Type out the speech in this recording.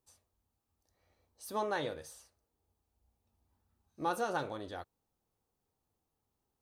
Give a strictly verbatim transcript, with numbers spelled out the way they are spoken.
質問内容です。松永さん、こんにちは。